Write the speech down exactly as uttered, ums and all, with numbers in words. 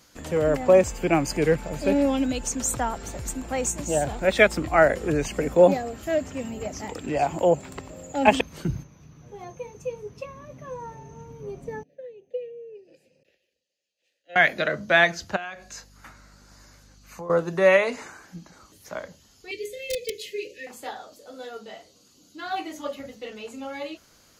To our yeah. place, we don't have a scooter. And we want to make some stops at some places. Yeah, so. I actually got some art, which is pretty cool. Yeah, we'll show it to you when we get back. Yeah, oh. Um, actually. Welcome to Jargon. It's a free game. Alright, got our bags packed for the day. Sorry. We decided to treat ourselves a little bit. Not like this whole trip has been amazing already.